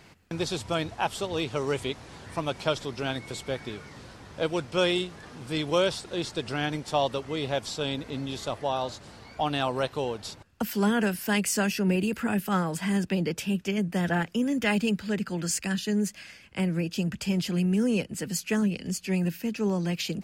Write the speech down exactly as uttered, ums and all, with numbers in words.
And this has been absolutely horrific from a coastal drowning perspective. It would be the worst Easter drowning toll that we have seen in New South Wales on our records. A flood of fake social media profiles has been detected that are inundating political discussions and reaching potentially millions of Australians during the federal election